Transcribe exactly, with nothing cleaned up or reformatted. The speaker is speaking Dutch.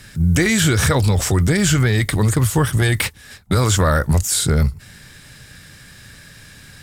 Deze geldt nog voor deze week, want ik heb vorige week weliswaar wat... Uh,